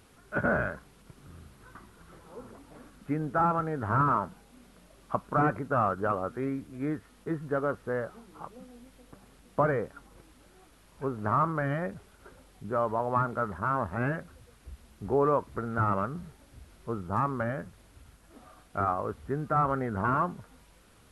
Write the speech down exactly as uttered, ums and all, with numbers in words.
चिंतामणि धाम अपराकित जगत, ये इस जगत से परे उस धाम में जो भगवान का धाम है गोलोक वृंदावन, उस धाम में आ, उस चिंतामणि धाम